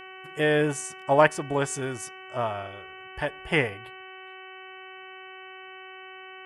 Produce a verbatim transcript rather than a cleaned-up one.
is Alexa Bliss's uh, pet pig.